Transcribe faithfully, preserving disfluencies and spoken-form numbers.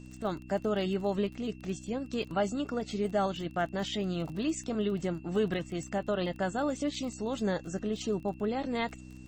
которые его влекли к крестьянке, возникла череда лжи по отношению к близким людям, выбраться из которой оказалось очень сложно, заключил популярный актер.